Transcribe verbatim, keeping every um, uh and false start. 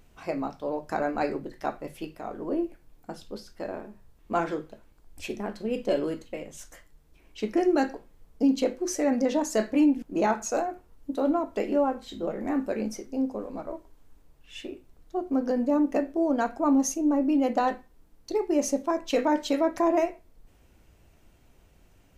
hematolog care m-a iubit ca pe fiica lui, a spus că mă ajută și datorită lui trăiesc. Și când mă începuserăm deja să prind viață, într-o noapte, eu și dormeam, părinții dincolo, mă rog, și tot mă gândeam că, bun, acum mă simt mai bine, dar trebuie să fac ceva, ceva care